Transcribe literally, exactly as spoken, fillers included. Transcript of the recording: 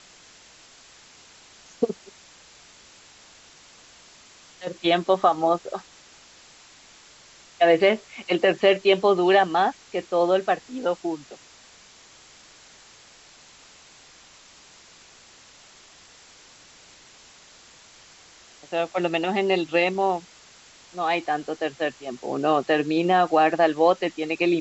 El tiempo famoso. A veces el tercer tiempo dura más que todo el partido junto. O sea, por lo menos en el remo no hay tanto tercer tiempo. Uno termina, guarda el bote, tiene que